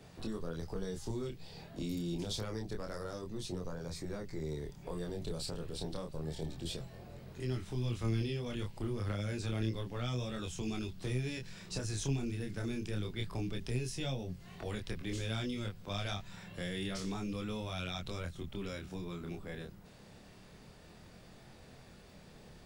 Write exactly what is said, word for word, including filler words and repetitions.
Para la escuela de fútbol y no solamente para Grado Club, sino para la ciudad, que obviamente va a ser representado por nuestra institución. Vino el fútbol femenino, varios clubes bragadenses lo han incorporado, ahora lo suman ustedes. ¿Ya se suman directamente a lo que es competencia o por este primer año es para eh, ir armándolo a, a toda la estructura del fútbol de mujeres?